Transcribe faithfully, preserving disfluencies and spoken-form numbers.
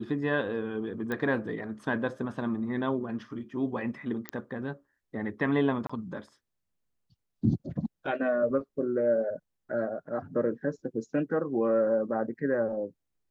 الفيزياء آه، بتذاكرها ازاي؟ يعني تسمع الدرس مثلا من هنا وبعدين تشوف اليوتيوب وبعدين تحل من كتاب كذا، يعني بتعمل ايه لما تاخد الدرس؟ انا بدخل آه، احضر الحصه في السنتر، وبعد كده